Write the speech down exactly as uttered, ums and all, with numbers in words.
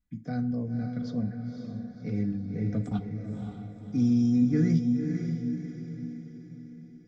pitando a una persona, el, el papá. Y yo dije,